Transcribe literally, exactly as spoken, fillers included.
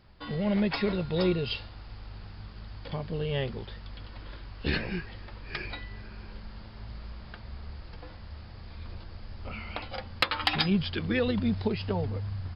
We want to make sure the blade is properly angled. So, she needs to really be pushed over.